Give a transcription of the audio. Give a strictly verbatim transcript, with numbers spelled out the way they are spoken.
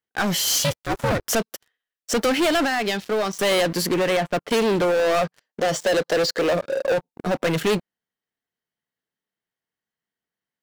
oh shit, så att, så att då hela vägen från sig att du skulle resa till då det stället där du skulle hoppa in i flyg